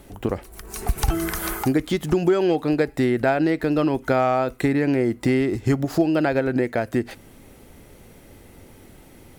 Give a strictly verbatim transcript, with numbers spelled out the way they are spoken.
tura nga kit dumbuya ngo kanga te dane kanga no ka kerianga ite hebu fonga nagala ne kate